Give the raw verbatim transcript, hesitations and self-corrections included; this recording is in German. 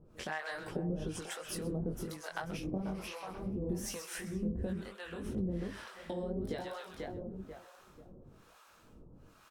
kleine komische Situation, wo sie diese Anspannung ein bisschen fühlen können in der Luft. Und ja, ja.